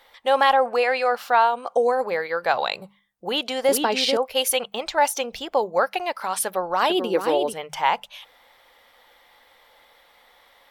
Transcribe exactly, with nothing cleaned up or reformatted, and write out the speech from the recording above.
No matter where you're from or wwhere you're going, we do this we by do showcasing this- interesting people working across a variety, a variety of roles in tech